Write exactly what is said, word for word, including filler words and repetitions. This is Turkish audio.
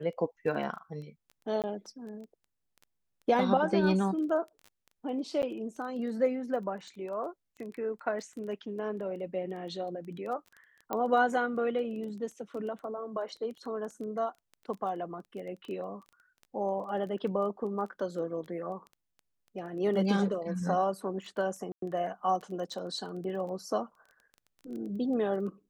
böyle kopuyor ya hani. Evet, evet. Yani Daha bir de bazen yeni ol- aslında hani şey insan yüzde yüzle başlıyor. Çünkü karşısındakinden de öyle bir enerji alabiliyor. Ama bazen böyle yüzde sıfırla falan başlayıp sonrasında toparlamak gerekiyor. O aradaki bağı kurmak da zor oluyor. Yani yönetici yani de evet. olsa, sonuçta senin de altında çalışan biri olsa, m, bilmiyorum.